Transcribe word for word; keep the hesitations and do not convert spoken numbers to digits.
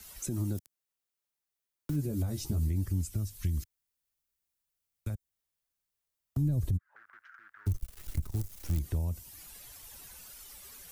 achtzehnhundert wurde der Leichnam Lincoln nach Springfield auf dem Grove Street dort